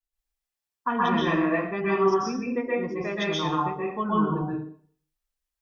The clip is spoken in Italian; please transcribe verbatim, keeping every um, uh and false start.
Al genere vengono scritte le specie note con nome.